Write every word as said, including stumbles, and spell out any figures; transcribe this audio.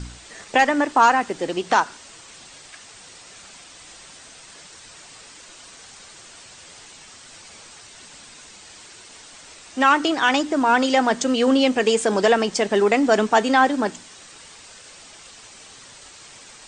பிரதமர் பாராட்டு தெரிவித்தார். நாட்டின் அனைத்து மாநில மற்றும் யூனியன் பிரதேச முதலமைச்சர்களுடன் வரும் பதினாறு